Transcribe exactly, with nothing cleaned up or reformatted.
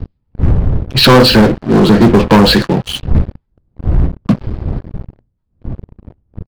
Besides that, there was a heap of bicycles.